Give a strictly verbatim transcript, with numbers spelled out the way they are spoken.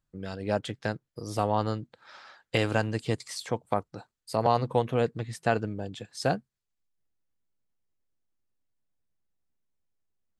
Yani gerçekten zamanın evrendeki etkisi çok farklı. Zamanı kontrol etmek isterdim bence. Sen?